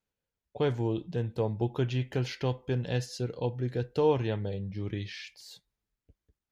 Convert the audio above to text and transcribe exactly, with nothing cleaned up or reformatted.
Quei vul denton buca dir ch'els stoppien esser obligatoriamein giurists.